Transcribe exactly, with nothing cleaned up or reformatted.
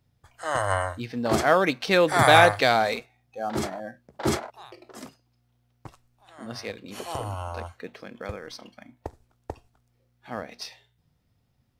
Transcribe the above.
Even though I already killed the bad guy down there. Unless he had an evil twin, like a good twin brother or something. Alright.